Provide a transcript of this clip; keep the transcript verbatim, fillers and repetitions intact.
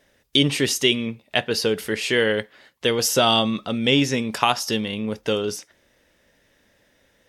interesting episode for sure. There was some amazing costuming with those